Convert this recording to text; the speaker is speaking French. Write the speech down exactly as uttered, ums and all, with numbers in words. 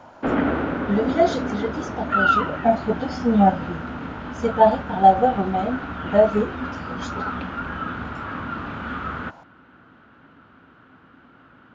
Le village était jadis partagé entre deux seigneuries, séparées par la voie romaine d'Ave-Utrecht.